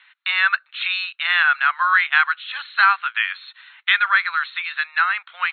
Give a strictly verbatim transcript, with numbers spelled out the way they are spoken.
M G M. Now, Murray averaged just south of this in the regular season, nine point